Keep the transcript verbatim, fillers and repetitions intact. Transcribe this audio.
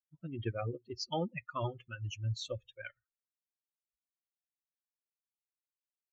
the company developed its own account management software.